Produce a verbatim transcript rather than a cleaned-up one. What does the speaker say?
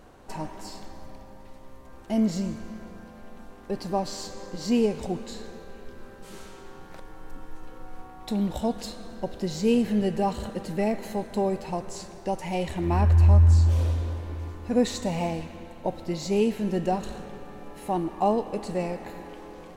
had. En zie, het was zeer goed. Toen God op de zevende dag het werk voltooid had dat hij gemaakt had, rustte hij op de zevende dag van al het werk